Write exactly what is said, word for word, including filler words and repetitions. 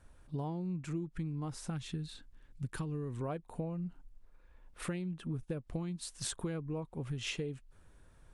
long drooping moustaches, the color of ripe corn, framed with their points the square block of his shaved